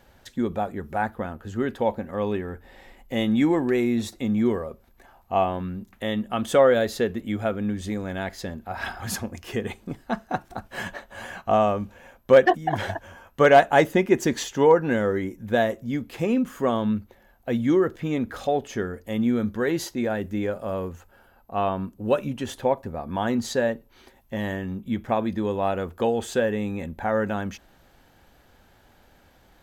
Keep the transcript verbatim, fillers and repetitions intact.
Ask you about your background, because we were talking earlier, and you were raised in Europe. Um, and I'm sorry I said that you have a New Zealand accent. I was only kidding. um, but you, but I, I think it's extraordinary that you came from a European culture and you embraced the idea of um, what you just talked about, mindset, and you probably do a lot of goal setting and paradigm